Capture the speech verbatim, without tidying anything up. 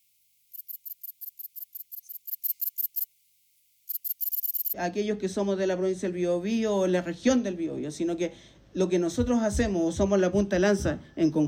Aquellos que somos de la provincia del Biobío o la región del Biobío, sino que lo que nosotros hacemos o somos la punta de lanza en conjunto.